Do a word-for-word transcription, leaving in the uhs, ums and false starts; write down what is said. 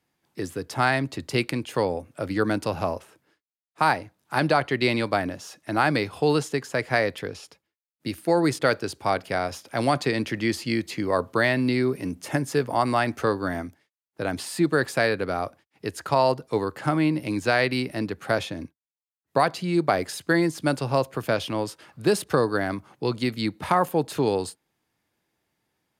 is the time to take control of your mental health. Hi, I'm Doctor Daniel Binus, and I'm a holistic psychiatrist. Before we start this podcast, I want to introduce you to our brand new intensive online program that I'm super excited about. It's called Overcoming Anxiety and Depression. Brought to you by experienced mental health professionals, this program will give you powerful tools